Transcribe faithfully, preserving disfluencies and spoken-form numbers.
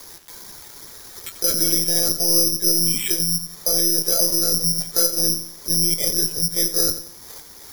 February example of deletion by the Dow Revenue President in the Anderson paper.